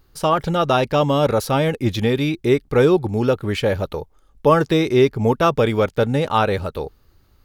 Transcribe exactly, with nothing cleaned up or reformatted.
સાઠના દાયકામાં રસાયણ ઇજનેરી એક પ્રયોગમૂલક વિષય હતો, પણ તે એક મોટા પરિવર્તનને આરે હતો.